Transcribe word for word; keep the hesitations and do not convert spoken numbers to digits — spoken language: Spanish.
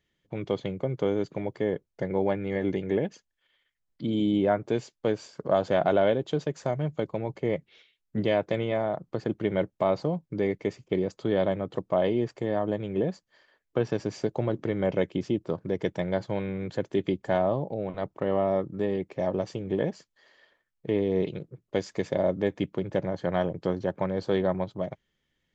punto cinco, entonces como que tengo buen nivel de inglés. Y antes, pues, o sea, al haber hecho ese examen fue como que ya tenía pues el primer paso de que si quería estudiar en otro país que hable en inglés, pues ese es como el primer requisito, de que tengas un certificado o una prueba de que hablas inglés, eh, pues que sea de tipo internacional. Entonces ya con eso digamos, bueno.